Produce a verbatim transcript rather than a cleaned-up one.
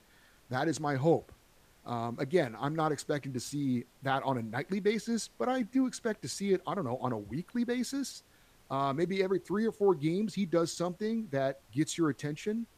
That is my hope. Um, again, I'm not expecting to see that on a nightly basis, but I do expect to see it, I don't know, on a weekly basis. Uh, maybe every three or four games, he does something that gets your attention.